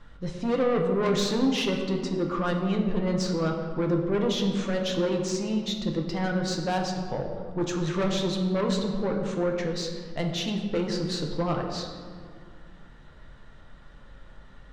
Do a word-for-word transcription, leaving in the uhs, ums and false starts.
The theater of war soon shifted to the Crimean Peninsula, where the British and French laid siege to the town of Sebastopol, which was Russia's most important fortress and chief base of supplies.